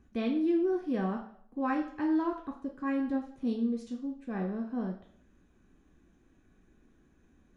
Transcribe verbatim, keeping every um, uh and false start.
Then you will hear quite a lot of the kind of thing Mister Hoopdriver heard.